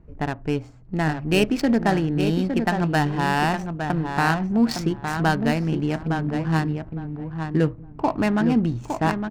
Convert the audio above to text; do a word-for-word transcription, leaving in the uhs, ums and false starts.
terapis. Nah, di episode nah, kali ini episode kita, kali ngebahas ini kita ngebahas tentang musik sebagai media penyembuhan. Loh, kok memangnya Loh, bisa? Kok memang